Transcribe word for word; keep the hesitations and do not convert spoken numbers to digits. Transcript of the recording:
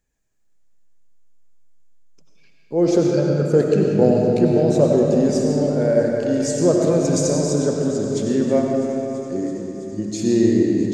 Poxa, Jennifer, que bom, que bom saber disso, é, que sua transição seja positiva e, e te,